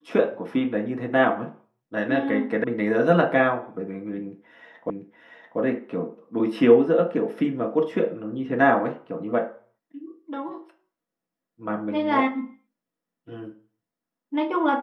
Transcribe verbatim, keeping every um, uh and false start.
chuyện của phim đấy như thế nào ấy. Đấy là cái Ừm. cái mình đánh giá rất là cao, bởi vì mình còn có thể, kiểu, đối chiếu giữa, kiểu, phim và cốt truyện nó như thế nào ấy, kiểu như vậy. Ừm, đúng. Mà Nên mình là lại ừm. Nói chung là